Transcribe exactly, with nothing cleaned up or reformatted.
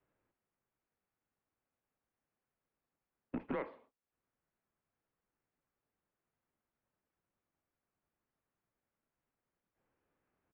Ostras.